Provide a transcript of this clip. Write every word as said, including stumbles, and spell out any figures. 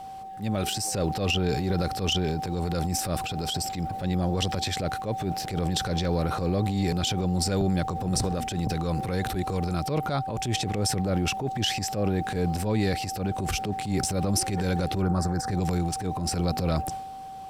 Niemal wszyscy autorzy i redaktorzy tego wydawnictwa, przede wszystkim pani Małgorzata Cieślak-Kopyt, kierowniczka działu archeologii naszego muzeum jako pomysłodawczyni tego projektu i koordynatorka. Oczywiście profesor Dariusz Kupisz, historyk, dwoje historyków sztuki z radomskiej delegatury Mazowieckiego Wojewódzkiego Konserwatora